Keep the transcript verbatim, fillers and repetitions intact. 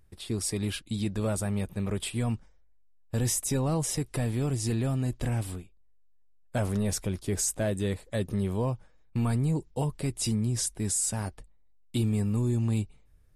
сочился лишь едва заметным ручьем, расстилался ковер зеленой травы, а в нескольких стадиях от него манил око тенистый сад, именуемый